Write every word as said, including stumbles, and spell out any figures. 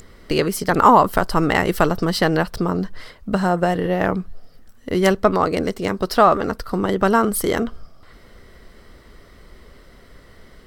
det vid sidan av för att ha med ifall att man känner att man behöver eh, hjälpa magen lite grann på traven att komma i balans igen.